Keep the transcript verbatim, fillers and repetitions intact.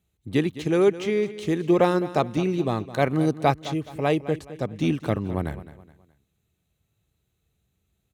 ییٚلہِ کھلٲڑۍ چھِ کھیلہِ دوران تبدیل یِوان کرنہٕ، تتھ چھِ فلای پٮ۪ٹھ تبدیل کرُن وَنان۔